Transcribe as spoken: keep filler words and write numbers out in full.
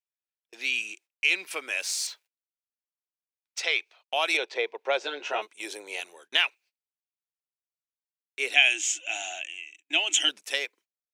the infamous tape, audio tape of President Trump using the N-word. Now, it has, uh, no one's heard the tape.